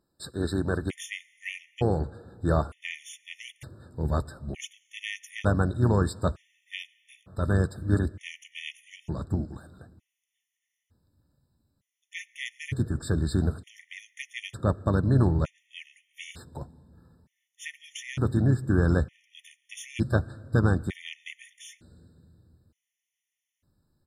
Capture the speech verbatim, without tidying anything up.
Esimerkiksi Paul ja ovat elämän iloista taneet virittäytymään tuulelle. Merkityksellisin kappale minulle on Vihko. Ehdotin yhtyeelle sitä tämänkin nimeksi.